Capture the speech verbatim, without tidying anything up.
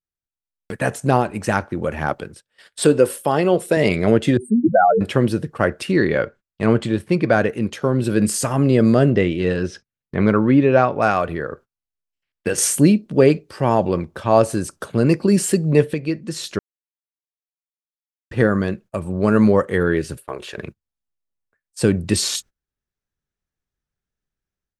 But that's not exactly what happens. So the final thing I want you to think about in terms of the criteria, and I want you to think about it in terms of Insomnia Monday is, I'm going to read it out loud here. The sleep-wake problem causes clinically significant distress, impairment of one or more areas of functioning. So dis